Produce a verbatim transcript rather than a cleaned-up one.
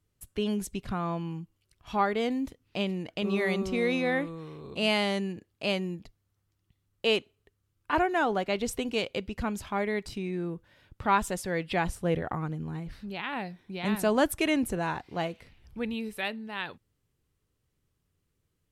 things become hardened in in your Ooh. interior, and and it I don't know, like I just think it it becomes harder to process or adjust later on in life. Yeah, yeah. And so let's get into that. Like when you said that,